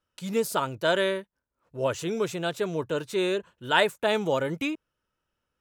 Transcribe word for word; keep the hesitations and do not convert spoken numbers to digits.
कितें सांगता रे? Washing मशिनाचे मोटरचेर lifetime warranty?